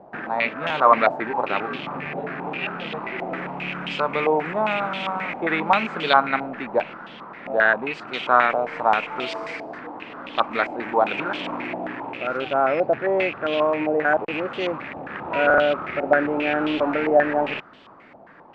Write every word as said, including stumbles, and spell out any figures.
naiknya delapan belas ribu per tabung. Sebelumnya kiriman sembilan enam tiga, jadi sekitar seratus empat belas ribuan lebih lah. Baru tahu, tapi kalau melihat ini sih eh, perbandingan pembelian yang